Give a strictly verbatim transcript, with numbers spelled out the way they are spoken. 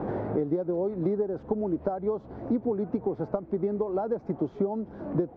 El día de hoy, líderes comunitarios y políticos están pidiendo la destitución de